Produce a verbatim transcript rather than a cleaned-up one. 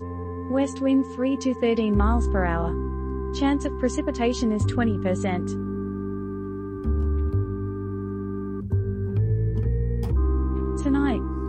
West wind three to thirteen miles per hour. Chance of precipitation is twenty percent. Tonight,